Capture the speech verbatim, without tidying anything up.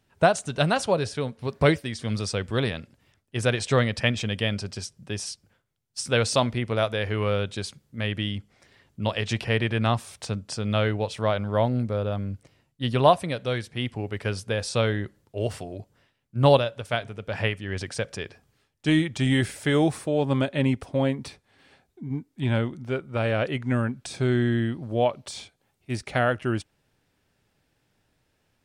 That's the and that's why this film, both these films are so brilliant, is that it's drawing attention again to just this. There are some people out there who are just maybe not educated enough to to know what's right and wrong, but um, you're laughing at those people because they're so awful, not at the fact that the behavior is accepted. Do you, do you feel for them at any point, you know, that they are ignorant to what his character is?